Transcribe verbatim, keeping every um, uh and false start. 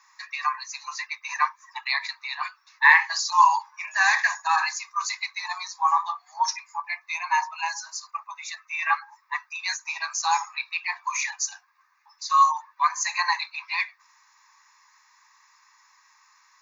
theorem, reciprocity theorem, and reaction theorem. And so in that, the reciprocity theorem is one of the most important theorem, as well as superposition theorem and Theven's theorems are repeated questions. So once again I repeated,